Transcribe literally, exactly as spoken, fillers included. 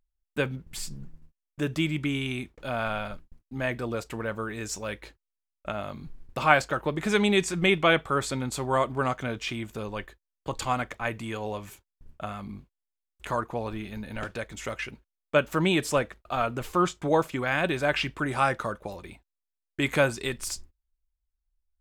the the D D B uh, Magda list or whatever is like um, the highest card quality, because I mean it's made by a person, and so we're we're not going to achieve the like platonic ideal of um, card quality in, in our deck construction. But for me, it's like uh, the first dwarf you add is actually pretty high card quality, because it's